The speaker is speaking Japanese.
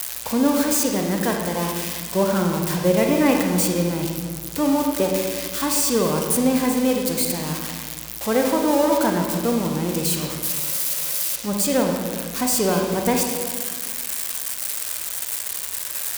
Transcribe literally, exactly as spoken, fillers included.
この箸がなかったらご飯を食べられないかもしれないと思って箸を集め始めるとしたら、これほど愚かなこともないでしょう。もちろん箸は私